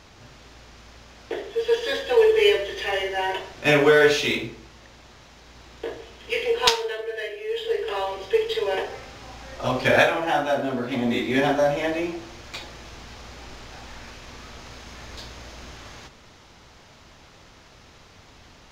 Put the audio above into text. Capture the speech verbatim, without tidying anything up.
His assistant would be able to tell you that. And where is she? You can call the number that you usually call and speak to her. Okay, I don't have that number handy. Do you have that handy?